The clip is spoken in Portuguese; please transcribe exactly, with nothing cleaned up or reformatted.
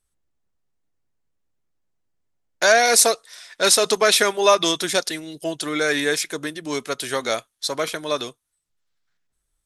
É só, é só tu baixar o emulador, tu já tem um controle aí, aí fica bem de boa pra tu jogar. Só baixar o emulador.